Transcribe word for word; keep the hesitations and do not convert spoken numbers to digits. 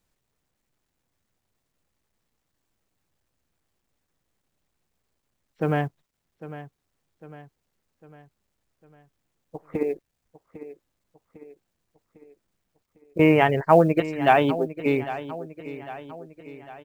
تمام. تمام. تمام. تمام. تمام. اوكي. اوكي. اوكي. اوكي. ايه يعني نحاول نجسد لعيب، اوكي.